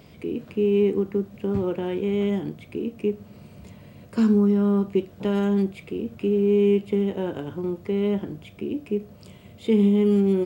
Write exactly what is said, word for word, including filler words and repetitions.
Kiki ututoraye kiki kamuyo pitan kiki je ahunke kiki sim